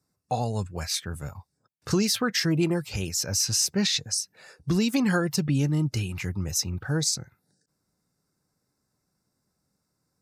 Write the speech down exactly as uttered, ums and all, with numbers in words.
all of Westerville. Police were treating her case as suspicious, believing her to be an endangered missing person.